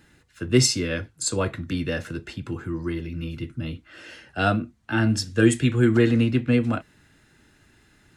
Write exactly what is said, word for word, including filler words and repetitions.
for this year so I can be there for the people who really needed me. Um, and those people who really needed me, my